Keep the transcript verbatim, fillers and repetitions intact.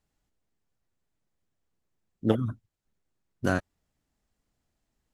Đúng rồi. Đấy.